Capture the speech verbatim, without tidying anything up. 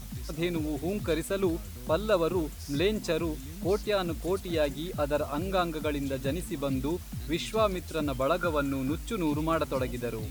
ಧೇನುವು ಹೂಂಕರಿಸಲು ಪಲ್ಲವರು ಮ್ಲೇಂಚರು ಕೋಟ್ಯಾನುಕೋಟಿಯಾಗಿ ಅದರ ಅಂಗಾಂಗಗಳಿಂದ ಜನಿಸಿ ಬಂದು ವಿಶ್ವಾಮಿತ್ರನ ಬಳಗವನ್ನು ನುಚ್ಚುನೂರು ಮಾಡತೊಡಗಿದರು.